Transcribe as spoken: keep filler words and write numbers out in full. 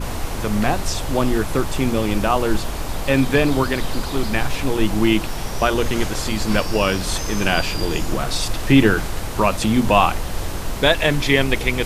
The Mets, one year, thirteen million dollars. And then we're going to conclude National League Week by looking at the season that was in the National League West. Peter, brought to you by BetMGM, the king of